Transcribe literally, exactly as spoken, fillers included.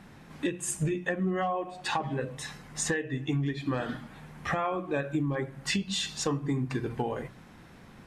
"It's the Emerald Tablet," said the Englishman, proud that he might teach something to the boy.